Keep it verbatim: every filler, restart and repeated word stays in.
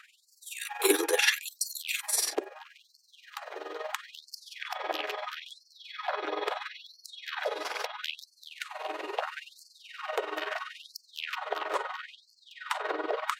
irdische Nichts.